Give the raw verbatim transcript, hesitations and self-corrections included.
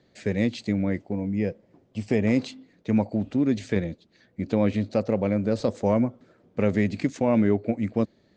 diferente, tem uma economia diferente, tem uma cultura diferente. Então, a gente está trabalhando dessa forma para ver de que forma eu, enquanto